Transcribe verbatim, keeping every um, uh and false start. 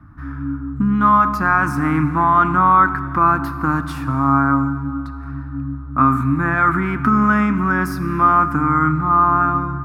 not as a monarch but the child of Mary, blameless mother mild.